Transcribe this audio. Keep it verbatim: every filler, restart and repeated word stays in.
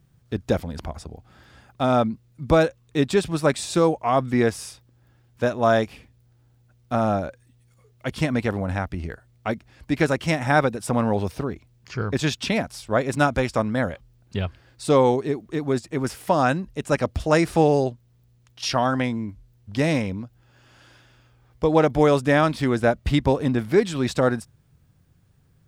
It definitely is possible. Um, but it just was like so obvious that like, uh, I can't make everyone happy here. I, because I can't have it that someone rolls a three. Sure. It's just chance, right? It's not based on merit. Yeah. So it, it was, it was fun. It's like a playful, charming game. But what it boils down to is that people individually started